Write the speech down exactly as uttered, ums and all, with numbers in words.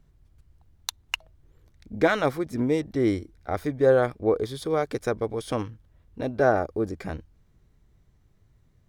Ghanafo dzi May Day afe biara wɔ Asusuow Aketsaba bosoom ne da a odzi kan.